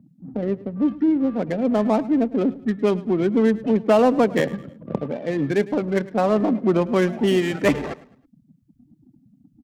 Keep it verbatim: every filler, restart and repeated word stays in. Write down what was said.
Eh, permitivo, perché è una macchina te lo spiego pure, devi pulsarla perché vabbè, il dreppo al mercato non può poi finire.